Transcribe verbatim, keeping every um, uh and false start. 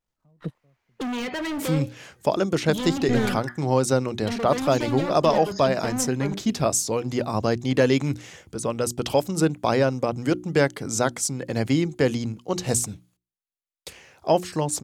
Hm, Vor allem Beschäftigte in Krankenhäusern und der Stadtreinigung, aber auch bei einzelnen Kitas sollen die Arbeit niederlegen. Besonders betroffen sind Bayern, Baden-Württemberg, Sachsen, N R W, Berlin und Hessen. Auf Schloss